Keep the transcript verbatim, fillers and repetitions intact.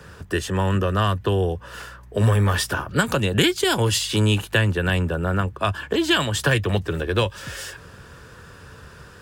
ってしまうんだなと思いました。なんかね、レジャーをしに行きたいんじゃないんだな。なんか、あ、レジャーもしたいと思ってるんだけど、